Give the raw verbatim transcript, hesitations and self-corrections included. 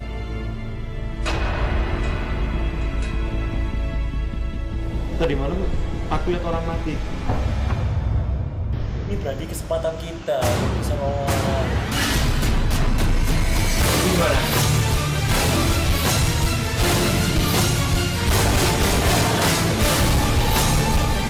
Tadi malam aku lihat orang mati. Ini berarti kesempatan kita bisa ngomong. Gimana?